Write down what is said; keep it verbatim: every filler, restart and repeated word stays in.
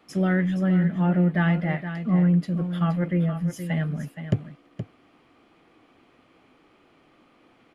He was largely an autodidact owing to the poverty of his family.